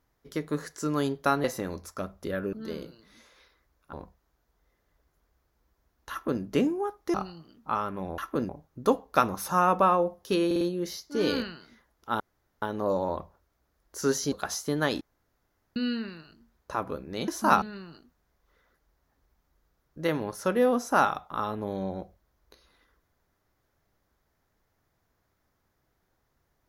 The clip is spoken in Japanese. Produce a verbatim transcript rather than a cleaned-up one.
結局普通のインターネット線を使ってやるんで、うん、あの多分電話って、うん、あの多分どっかのサーバーを経由して、うん、あ, あの通信とかしてない、うん、多分ねさ、うん、でもそれをさあの